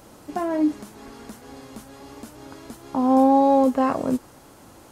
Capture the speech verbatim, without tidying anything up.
Bye. Oh, that one.